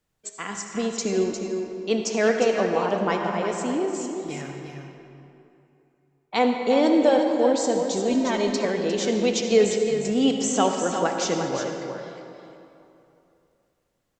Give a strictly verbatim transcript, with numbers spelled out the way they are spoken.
asked me to, to interrogate a lot of my biases. Yeah, yeah. And in the course of doing that interrogation, which is deep self-reflection work,